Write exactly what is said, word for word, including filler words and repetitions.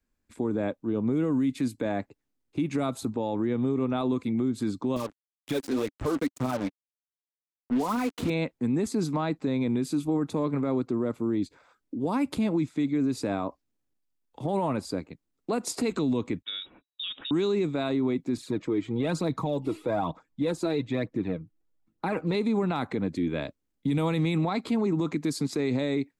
For that, Realmuto reaches back. He drops the ball. Realmuto, not looking, moves his glove. Just like perfect timing. Why can't, and this is my thing, and this is what we're talking about with the referees, why can't we figure this out? Hold on a second. Let's take a look at this. Really evaluate this situation. Yes, I called the foul. Yes, I ejected him. I, maybe we're not going to do that. You know what I mean? Why can't we look at this and say, hey,